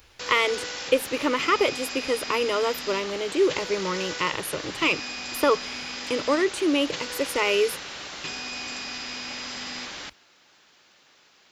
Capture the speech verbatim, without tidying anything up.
And it's become a habit just because I know that's what I'm going to do every morning at a certain time. So in order to make exercise